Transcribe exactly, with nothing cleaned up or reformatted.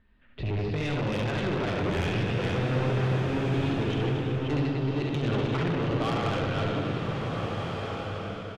Today's family, and I know I wish you know, I don't know about